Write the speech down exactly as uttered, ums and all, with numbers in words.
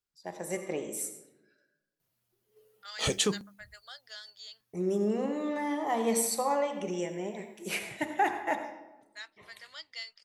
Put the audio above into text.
Você vai fazer três. Olha, Tchu. dá pra fazer uma gangue, hein? Menina, aí é só alegria, né? Dá pra fazer uma gangue.